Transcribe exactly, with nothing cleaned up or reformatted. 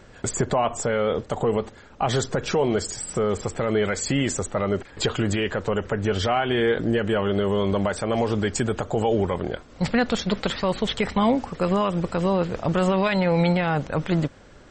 Ситуация такой вот ожесточенности со стороны России, со стороны тех людей, которые поддержали необъявленную войну на Донбассе, она может дойти до такого уровня. Несмотря на то, что доктор философских наук, казалось бы, казалось, образование у меня определенно.